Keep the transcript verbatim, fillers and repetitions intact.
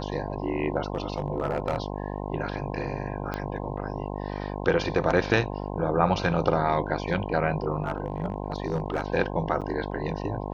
O sea, allí las cosas son muy baratas y la gente, la gente compra allí. Pero si te parece, lo hablamos en otra ocasión, que ahora entro en una reunión. Ha sido un placer compartir experiencias